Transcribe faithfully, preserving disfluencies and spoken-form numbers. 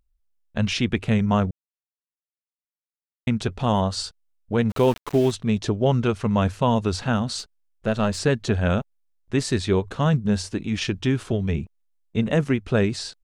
and she became my wife. It came to pass, when God caused me to wander from my father's house, that I said to her, This is your kindness that you should do for me. In every place,